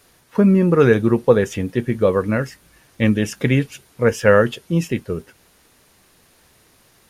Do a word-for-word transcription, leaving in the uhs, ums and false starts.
Fue miembro del grupo de Scientific Governance en The Scripps Research Institute.